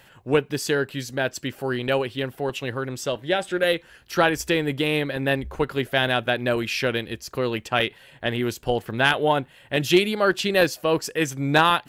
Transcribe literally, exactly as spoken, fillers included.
with the Syracuse Mets before you know it. He unfortunately hurt himself yesterday, tried to stay in the game, and then quickly found out that no, he shouldn't. It's clearly tight, and he was pulled from that one. And J D Martinez, folks, is not